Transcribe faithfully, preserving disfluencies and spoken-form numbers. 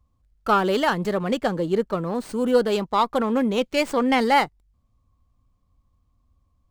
காலைல அஞ்சரை மணிக்கு அங்க இருக்கணும், சூரியோதயம் பாக்கணும்னு நேத்தே சொன்னேன்ல.